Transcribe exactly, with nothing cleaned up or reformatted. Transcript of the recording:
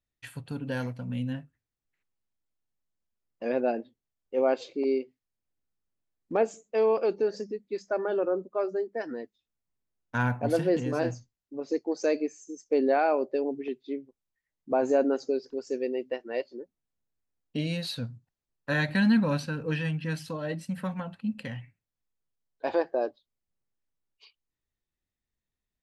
de futuro dela também, né? É verdade. Eu acho que. Mas eu, eu tenho sentido que isso está melhorando por causa da internet. Ah, com Cada vez certeza. mais você consegue se espelhar ou ter um objetivo baseado nas coisas que você vê na internet, né? Isso. É aquele negócio, hoje em dia só é desinformado quem quer. É verdade.